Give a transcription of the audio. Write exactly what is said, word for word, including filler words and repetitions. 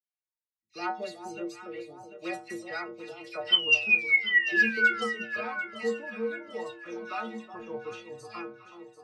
Lá nós fizemos também o S C C A, que a gente está tendo aqui, e a gente tem que considerar resolver o negócio, ajudar a gente a fazer o rosto.